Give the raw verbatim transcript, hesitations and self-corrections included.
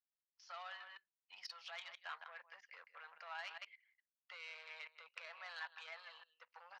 sol y sus rayos tan fuertes que de pronto hay, te, te quemen la piel, te pongas